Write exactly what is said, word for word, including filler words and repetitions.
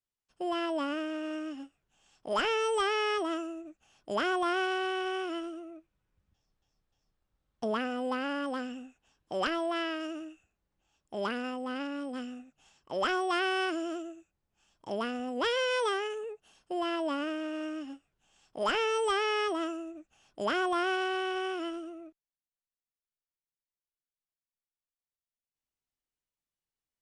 La la, la la la, la la, la la la, la la, la la la, la la, la la la, la la, la la, la la.